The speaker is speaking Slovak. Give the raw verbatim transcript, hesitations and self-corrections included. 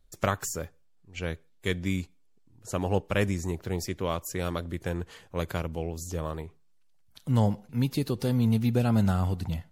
z praxe, že kedy sa mohlo predísť niektorým situáciám, ak by ten lekár bol vzdelaný? No, my tieto témy nevyberáme náhodne.